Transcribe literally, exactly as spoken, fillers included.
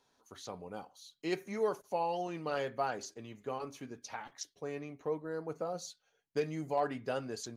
for someone else. If you are following my advice and you've gone through the tax planning program with us, then you've already done this and